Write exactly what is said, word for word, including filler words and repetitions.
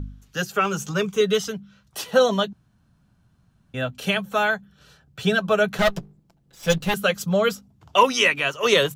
Just found this limited edition Tillamook, you know, campfire, peanut butter cup. Should taste like s'mores. Oh yeah, guys. Oh yeah.